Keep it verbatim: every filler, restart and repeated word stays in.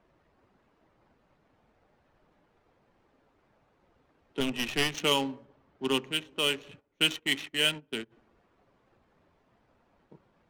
Tę dzisiejszą uroczystość Wszystkich Świętych